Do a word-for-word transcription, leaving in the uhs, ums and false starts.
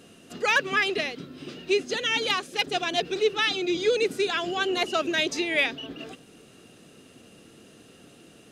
broad-minded. He's generally acceptable and a believer in the unity and oneness of Nigeria.